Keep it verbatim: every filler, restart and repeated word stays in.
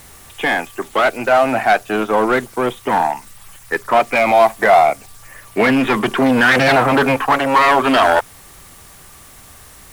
chance to batten down the hatches or rig for a storm. It caught them off guard. Winds of between ninety and one hundred twenty miles an hour.